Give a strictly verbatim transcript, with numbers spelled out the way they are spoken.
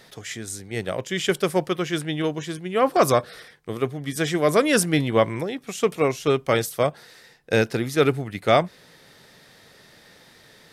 to się zmienia. Oczywiście w T V P to się zmieniło, bo się zmieniła władza. No w Republice się władza nie zmieniła. No i proszę, proszę Państwa, Telewizja Republika